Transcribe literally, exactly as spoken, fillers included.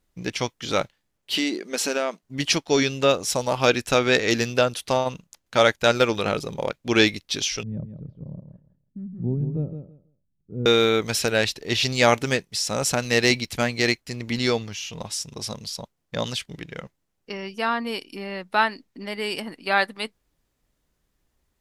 de çok güzel. Ki mesela birçok oyunda sana harita ve elinden tutan karakterler olur her zaman. Bak buraya gideceğiz, şunu yapacağız falan. Hı Bu hı. oyunda e, mesela işte eşin yardım etmiş sana. Sen nereye gitmen gerektiğini biliyormuşsun aslında sanırsam. Yanlış mı biliyorum? E, yani e, ben nereye yardım